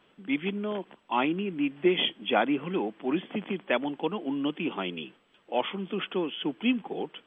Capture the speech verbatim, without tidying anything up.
বিভিন্ন আইনি নির্দেশ জারি হলেও পরিস্থিতির তেমন কোনো উন্নতি হয়নি। অসন্তুষ্ট সুপ্রিম কোর্ট